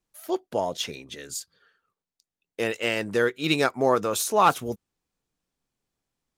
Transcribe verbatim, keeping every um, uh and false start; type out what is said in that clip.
football changes and, and they're eating up more of those slots. Well,